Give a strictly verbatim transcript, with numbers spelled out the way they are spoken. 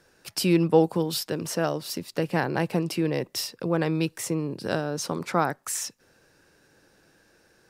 tune vocals themselves if they can. I can tune it when I'm mixing uh, some tracks.